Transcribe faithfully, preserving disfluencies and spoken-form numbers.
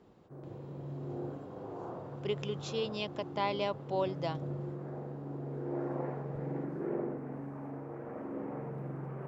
приключения кота леопольда